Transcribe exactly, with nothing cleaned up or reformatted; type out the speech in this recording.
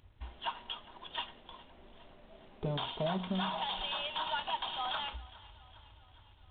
Tem os pontos.